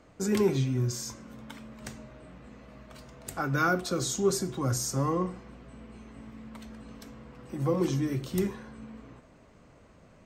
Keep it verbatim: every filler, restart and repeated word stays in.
As energias. Adapte a sua situação. E vamos ver aqui